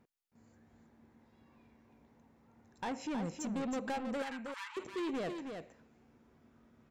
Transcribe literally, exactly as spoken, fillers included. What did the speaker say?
афина тебе мой кондер говорит привет